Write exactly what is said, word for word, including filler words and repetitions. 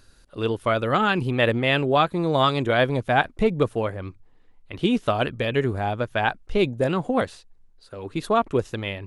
A little farther on, he met a man walking along and driving a fat pig before him, and he thought it better to have a fat pig than a horse, so he swapped with the man.